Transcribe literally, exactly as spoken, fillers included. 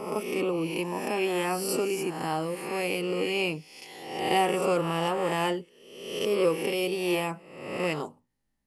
porque lo último que habían solicitado fue lo de la reforma laboral, que yo creería, bueno,